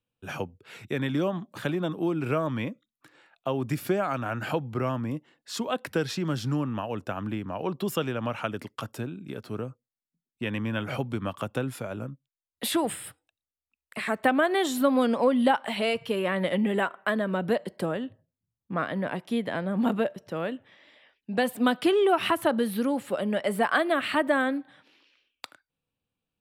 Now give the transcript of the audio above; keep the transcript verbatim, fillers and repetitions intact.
الحب. يعني اليوم خلينا نقول رامي أو دفاعاً عن حب رامي، شو أكتر شي مجنون معقول تعمليه؟ معقول توصلي لمرحلة القتل يا ترى؟ يعني من الحب ما قتل فعلاً؟ شوف، حتى ما نجزم ونقول لأ هيك، يعني إنه لأ أنا ما بقتل، مع إنه أكيد أنا ما بقتل، بس ما كله حسب ظروفه. إنه إذا أنا حداً